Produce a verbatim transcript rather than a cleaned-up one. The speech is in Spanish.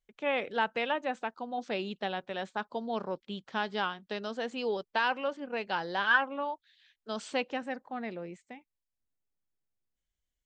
que la tela ya está como feíta, la tela está como rotica ya. Entonces no sé si botarlo, si regalarlo, no sé qué hacer con él, ¿oíste?